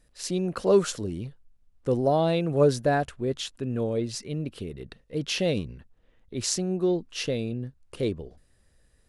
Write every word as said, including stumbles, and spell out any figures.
Seen closely, the line was that which the noise indicated, a chain, a single chain cable.